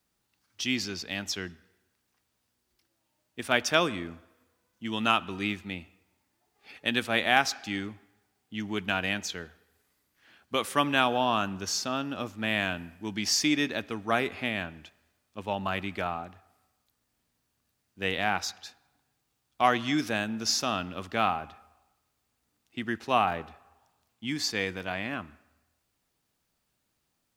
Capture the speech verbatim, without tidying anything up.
Jesus answered, "If I tell you, you will not believe me. And if I asked you, you would not answer. But from now on, the Son of Man will be seated at the right hand of Almighty God." They asked, "Are you then the Son of God?" He replied, "You say that I am."